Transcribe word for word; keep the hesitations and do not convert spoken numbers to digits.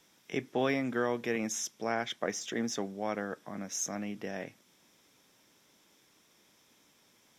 A boy and girl getting splashed by streams of water on a sunny day.